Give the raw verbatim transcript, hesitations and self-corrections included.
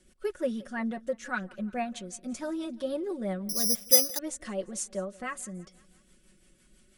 Quickly he climbed up the trunk and branches until he had gained the limb where the string of his kite was still fastened.